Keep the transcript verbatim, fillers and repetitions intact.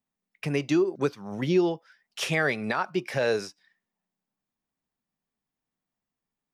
can they do it with real caring? Not because